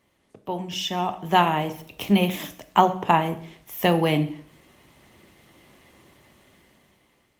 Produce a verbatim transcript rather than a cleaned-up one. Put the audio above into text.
Bownsio, Ddaeth, Cnicht, Alpau, Thywyn.